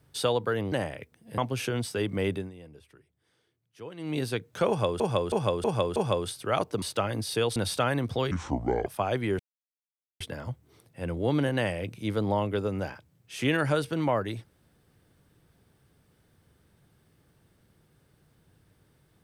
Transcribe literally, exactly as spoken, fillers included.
celebrating NAG and accomplishments they've made in the industry. Joining me as a co-host, co-host, co-host, co-host, co-host throughout the Stein sales and a Stein employee for about five years now, and a woman in ag even longer than that. She and her husband, Marty,